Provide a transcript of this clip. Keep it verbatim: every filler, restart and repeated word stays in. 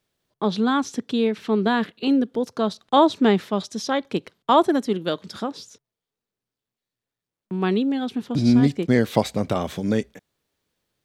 als laatste keer vandaag in de podcast als mijn vaste sidekick. Altijd natuurlijk welkom te gast. Maar niet meer als mijn vaste sidekick. Niet meer vast aan tafel, nee.